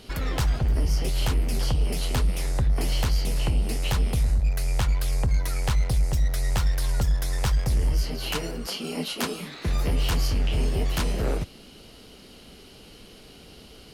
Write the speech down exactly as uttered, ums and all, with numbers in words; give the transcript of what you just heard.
T H E， 但是芯片也偏。